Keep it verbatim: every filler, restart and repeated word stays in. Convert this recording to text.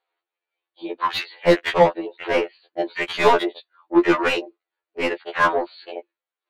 He put his head cloth in place and secured it with a ring made of camel's skin.